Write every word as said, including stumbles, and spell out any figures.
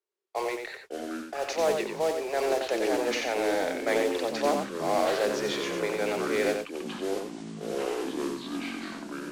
amik hát vagy, vagy nem lettek rendesen megnyugtatva az edzés és a mindennapi élet